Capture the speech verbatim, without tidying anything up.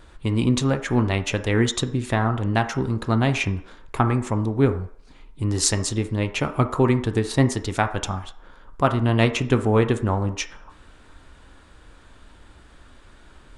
In the intellectual nature there is to be found a natural inclination coming from the will, in the sensitive nature according to the sensitive appetite, but in a nature devoid of knowledge